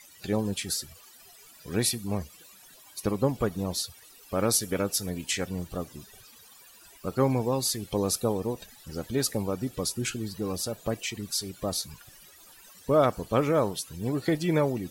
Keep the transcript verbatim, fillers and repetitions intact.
Смотрел на часы. Уже седьмой. С трудом поднялся. Пора собираться на вечернюю прогулку. Пока умывался и полоскал рот, за плеском воды послышались голоса падчерицы и пасынка. «Папа, пожалуйста, не выходи на улицу.